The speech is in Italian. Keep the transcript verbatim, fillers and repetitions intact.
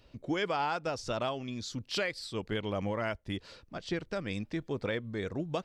Che vada, sarà un insuccesso per la Moratti, ma certamente potrebbe rubacchiare